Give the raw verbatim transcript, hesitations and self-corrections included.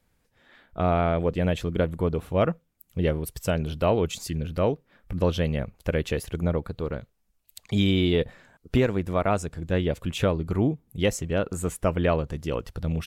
А, вот я начал играть в God of War. Я его специально ждал, очень сильно ждал. Продолжение, вторая часть, Рагнарёк, которая. И первые два раза, когда я включал игру, я себя заставлял это делать, потому что